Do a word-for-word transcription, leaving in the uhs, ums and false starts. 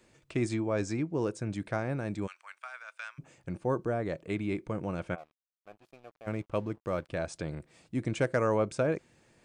K Z Y Z will at Ukiah ninety-one point five F M and Fort Bragg at eighty-eight point one F M. Mendocino County Public Broadcasting. You can check out our website